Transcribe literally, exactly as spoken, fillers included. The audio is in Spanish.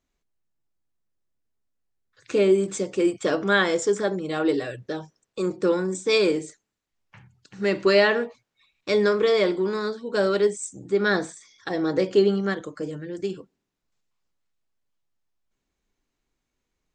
Qué dicha, qué dicha. Ma, eso es admirable, la verdad. Entonces, ¿me puede dar el nombre de algunos jugadores de más? Además de Kevin y Marco, que ya me los dijo.